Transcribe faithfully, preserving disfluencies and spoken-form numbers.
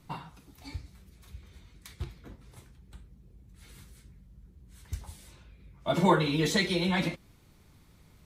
My poor knee is shaking. I can't.